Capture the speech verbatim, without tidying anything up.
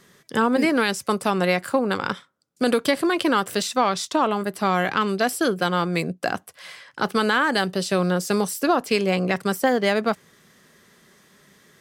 Ja, men det är nog den spontana reaktionen, va? Men då kanske man kan ha ett försvarstal om vi tar andra sidan av myntet. Att man är den personen som måste vara tillgänglig. Att man säger det, jag vill bara...